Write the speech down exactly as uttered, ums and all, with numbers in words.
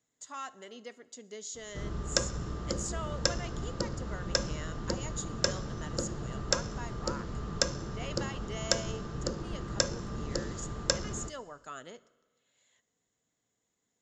taught many different traditions. And so when I came back to Birmingham, I actually built a medicine wheel, rock by rock, day by day. It took me a couple of years, and I still work on it.